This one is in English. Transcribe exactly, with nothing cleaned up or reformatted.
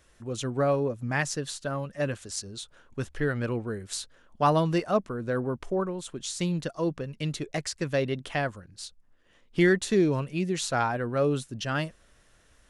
was a row of massive stone edifices with pyramidal roofs, while on the upper there were portals which seemed to open into excavated caverns. Here, too, on either side arose the giant